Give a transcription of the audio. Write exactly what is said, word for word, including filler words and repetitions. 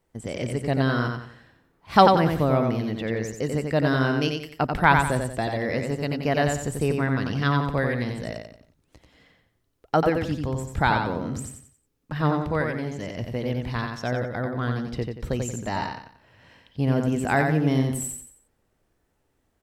Is it, is it going to help my floral managers? Is it going to make a process better? Is it going to get us to save more money? How important is it? Other people's problems. How important is it if it impacts our, our wanting to place a bet? You know, these arguments